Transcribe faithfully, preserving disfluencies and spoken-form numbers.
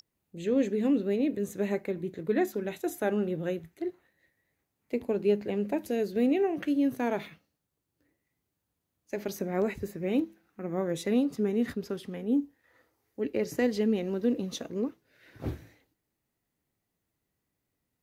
بجوج بهم زوينين بالنسبه هكا لبيت الكلاس ولا حتى الصالون اللي بغى يبدل. ديكور ديال الامطات زوينين ونقيين صراحه. صفر سبعة واحد وسبعين أربعة وعشرين ثمانين خمسة وثمانين والارسال جميع المدن ان شاء الله.